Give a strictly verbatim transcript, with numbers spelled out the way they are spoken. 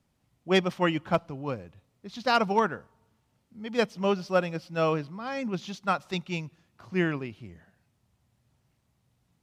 way before you cut the wood. It's just out of order. Maybe that's Moses letting us know his mind was just not thinking clearly here.